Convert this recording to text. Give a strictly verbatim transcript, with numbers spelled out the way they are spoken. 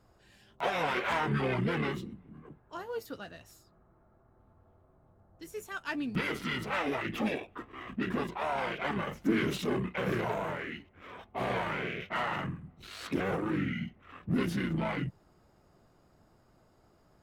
I am your limit. I always talk like this. This is how, I mean... This is how I talk, because I am a fearsome A I. I am scary. This is my...